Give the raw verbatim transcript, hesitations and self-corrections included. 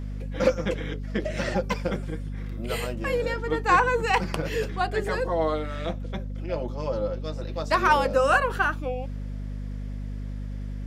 Hij leven het aangezet. Wat is het? Ik heb gewoon... Uh... Ik heb ook gehoord. Ik was er, ik was er. Dan gaan we door, we gaan gewoon.